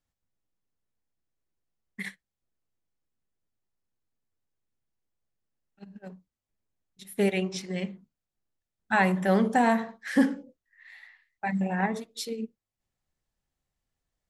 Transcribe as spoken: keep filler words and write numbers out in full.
Aham. Diferente, né? Ah, então tá. Vai lá, a gente.